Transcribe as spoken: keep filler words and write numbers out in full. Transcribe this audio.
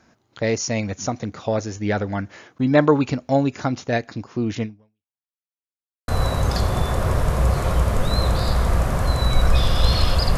Okay, saying that something causes the other one. Remember, we can only come to that conclusion.